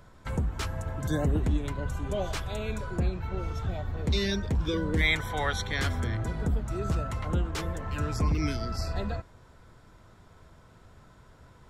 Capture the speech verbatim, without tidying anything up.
Never eating Garcia. Bro, and Rainforest Cafe. And the Rainforest Cafe. What the fuck is that? I've never been there. Arizona Mills. And